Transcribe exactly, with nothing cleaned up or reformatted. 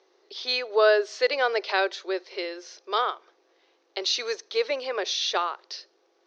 he was sitting on the couch with his mom, and she was giving him a shot